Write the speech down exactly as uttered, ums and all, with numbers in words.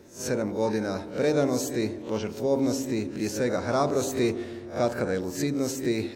Sedam godina predanosti, požrtvovnosti, prije svega hrabrosti, katkada i lucidnosti,